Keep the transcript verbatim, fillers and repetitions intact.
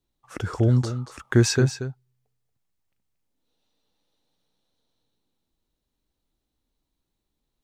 over de grond, over kussen.